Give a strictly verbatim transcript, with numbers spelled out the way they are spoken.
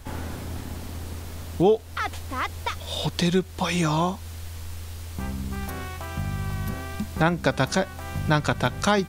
お、あったあった。ホテルっぽいよ。なんか高いなんか高い